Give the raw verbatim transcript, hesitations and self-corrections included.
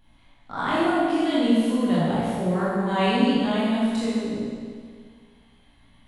I don't get any food on my fork, Mate. I have to